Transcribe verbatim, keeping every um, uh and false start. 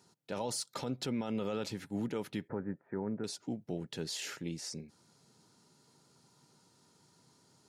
Daraus konnte man relativ gut auf die Position des U-Bootes schließen.